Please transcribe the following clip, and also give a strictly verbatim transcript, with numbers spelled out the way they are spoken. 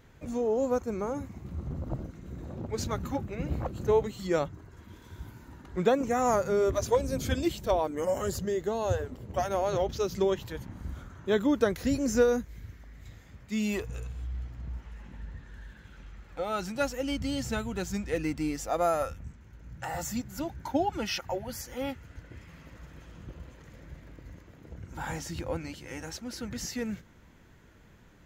Wo? Warte mal. Muss mal gucken. Ich glaube hier. Und dann, ja, äh, was wollen Sie denn für ein Licht haben? Ja, ist mir egal. Keine Ahnung, ob das leuchtet. Ja gut, dann kriegen Sie die... Äh, sind das L E Ds? Na gut, das sind L E Ds, aber... Das sieht so komisch aus, ey. Weiß ich auch nicht, ey. Das muss so ein bisschen...